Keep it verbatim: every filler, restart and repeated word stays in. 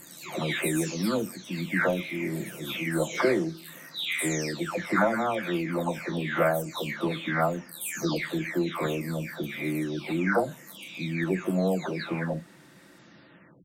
que bienvenidos que significan que el videojuego eh, de esta semana deberíamos tener ya el conteo final de los precios provenientes de Trinidad y de este modo pues tenemos